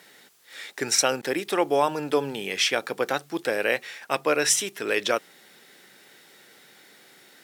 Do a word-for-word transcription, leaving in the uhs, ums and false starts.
Când s-a întărit Roboam în domnie și a căpătat putere, a părăsit legea